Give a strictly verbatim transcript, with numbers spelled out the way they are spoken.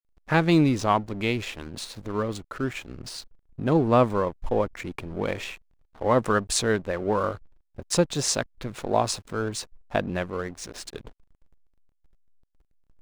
Having these obligations to the Rosicrucians, no lover of poetry can wish, however absurd they were, that such a sect of philosophers had never existed.